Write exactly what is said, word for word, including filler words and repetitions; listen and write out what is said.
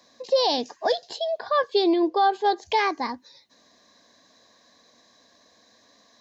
Deg, wyt ti'n cofio nhw'n gorfod gadael?